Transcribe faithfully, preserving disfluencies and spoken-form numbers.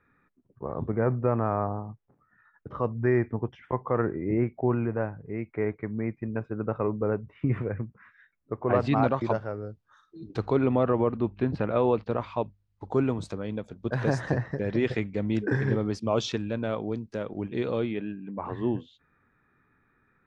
بجد انا اتخضيت، ما كنتش بفكر ايه كل ده، ايه ك- كمية الناس اللي دخلوا البلد دي فاهم؟ ده كل واحد عايزين معدي نرحب. دخل. انت كل مرة برضو بتنسى الأول ترحب بكل مستمعينا في البودكاست التاريخي الجميل اللي ما بيسمعوش إلا أنا وأنت والاي اي المحظوظ.